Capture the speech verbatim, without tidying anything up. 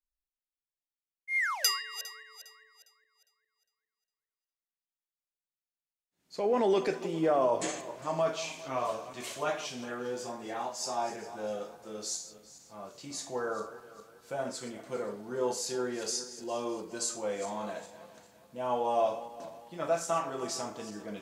So I want to look at the uh, how much uh, deflection there is on the outside of the, the uh, T-square fence when you put a real serious load this way on it. Now, uh, you know, that's not really something you're going to